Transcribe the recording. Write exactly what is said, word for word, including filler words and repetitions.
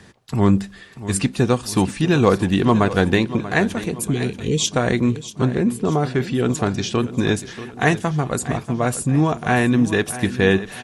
Und es gibt ja doch so viele Leute, die immer mal dran denken, einfach jetzt mal aussteigen und wenn es nur mal für vierundzwanzig Stunden ist, einfach mal was machen, was nur einem selbst gefällt,